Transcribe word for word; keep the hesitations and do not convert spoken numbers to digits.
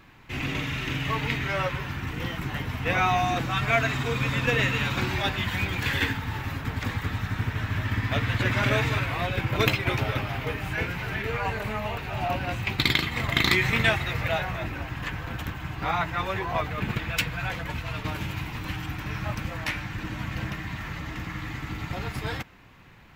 सांगाड आणि कोणती दिलेली आहे माती शिंगून दिली आता चक्कर वरची लोक बिझी जास्त फिरायला हा कावरी पाव